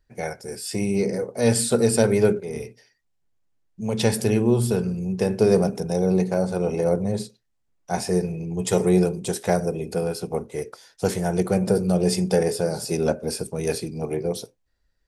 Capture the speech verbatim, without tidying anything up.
Fíjate, sí, eh, es, he sabido que muchas tribus, en intento de mantener alejados a los leones, hacen mucho ruido, mucho escándalo y todo eso, porque pues, al final de cuentas no les interesa si la presa es muy así, muy ruidosa.